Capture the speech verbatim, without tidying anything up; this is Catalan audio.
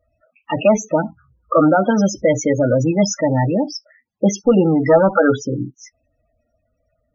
Aquesta, com d'altres espècies a les Illes Canàries, és pol·linitzada per ocells.